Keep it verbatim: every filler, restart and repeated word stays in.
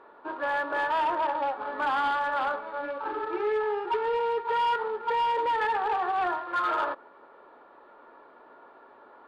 زمان ما يجي كم سنة